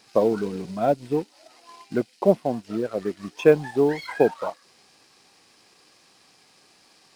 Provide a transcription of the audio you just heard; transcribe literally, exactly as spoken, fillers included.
Paolo Lomazzo le confondirent avec Vincenzo Foppa.